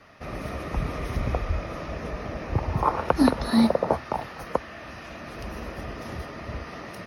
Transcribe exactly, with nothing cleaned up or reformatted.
Not good.